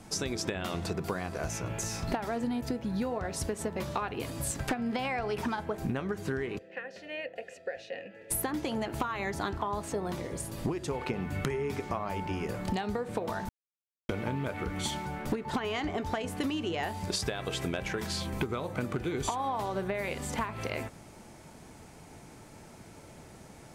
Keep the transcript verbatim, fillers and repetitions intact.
things down to the brand essence that resonates with your specific audience. From there, we come up with number three, passionate expression. Something that fires on all cylinders. We're talking big idea. Number four, and metrics. We plan and place the media, establish the metrics, develop and produce all the various tactics.